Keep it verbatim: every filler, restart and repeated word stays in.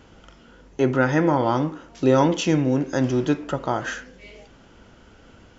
Ibrahim Awang, Leong Chee Mun and Judith Prakash